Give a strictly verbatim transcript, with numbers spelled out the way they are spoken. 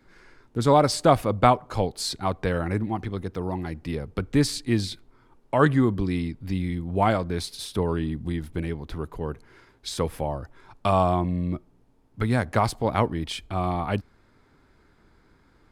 There's a lot of stuff about cults out there, and I didn't want people to get the wrong idea. But this is arguably the wildest story we've been able to record so far. Um, but yeah, gospel outreach. Uh, I